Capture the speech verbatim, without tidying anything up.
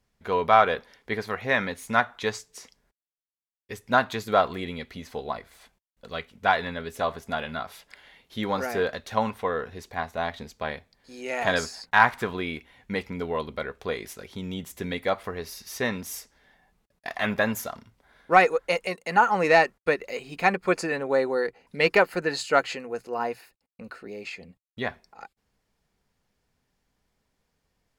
go about it, because for him it's not just it's not just about leading a peaceful life. Like that in and of itself is not enough. He wants right. to atone for his past actions by yes. kind of actively making the world a better place. Like he needs to make up for his sins and then some. Right, and, and not only that, but he kind of puts it in a way where make up for the destruction with life and creation. Yeah. Uh,